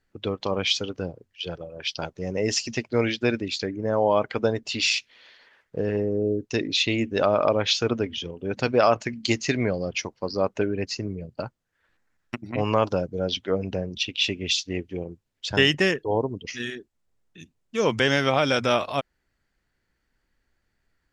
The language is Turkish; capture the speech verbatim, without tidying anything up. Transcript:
Bu dört araçları da güzel araçlardı. Yani eski teknolojileri de işte yine o arkadan itiş e, te- şeyi de a- araçları da güzel oluyor. Tabii artık getirmiyorlar çok fazla, hatta üretilmiyor da. Hı hı. Onlar da birazcık önden çekişe geçti diyebiliyorum. Sen Şeyde doğru mudur? e, yo B M W hala da